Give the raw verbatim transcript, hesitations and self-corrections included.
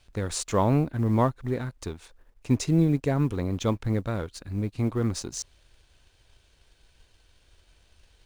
They are strong and remarkably active, continually gambling and jumping about and making grimaces.